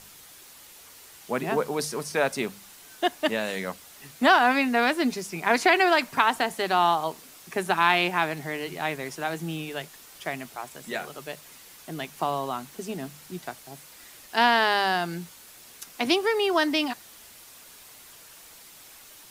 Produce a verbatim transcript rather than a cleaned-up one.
What, yeah. what, what, what stood out to you? Yeah, there you go. No, I mean, that was interesting. I was trying to, like, process it all because I haven't heard it either. So that was me, like, trying to process yeah. it a little bit and, like, follow along. Because, you know, you talk fast. Um, I think for me, one thing